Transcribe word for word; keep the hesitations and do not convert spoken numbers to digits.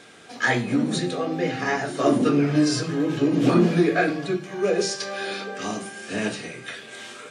I use it on behalf of the miserable, lonely, and depressed. Pathetic.